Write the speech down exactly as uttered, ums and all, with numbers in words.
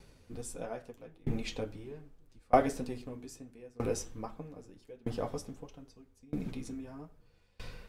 Und das erreicht er vielleicht eben nicht stabil. Die Frage ist natürlich nur ein bisschen, wer soll das machen? Also ich werde mich auch aus dem Vorstand zurückziehen in diesem Jahr.